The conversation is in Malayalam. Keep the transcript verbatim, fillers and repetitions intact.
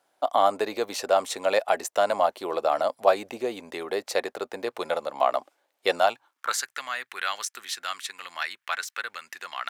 ആന്തരിക വിശദാംശങ്ങളെ അടിസ്ഥാനമാക്കിയുള്ളതാണ് വൈദിക ഇന്ത്യയുടെ ചരിത്രത്തിന്റെ പുനർനിർമ്മാണം. എന്നാൽ പ്രസക്തമായ പുരാവസ്തു വിശദാംശങ്ങളുമായി പരസ്പര ബന്ധിതമാണ്.